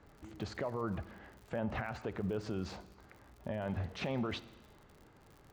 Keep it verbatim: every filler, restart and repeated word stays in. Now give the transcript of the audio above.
discovered fantastic abysses and chambers